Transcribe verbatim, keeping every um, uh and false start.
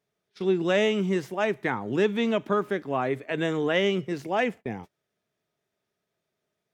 actually laying his life down, living a perfect life, and then laying his life down.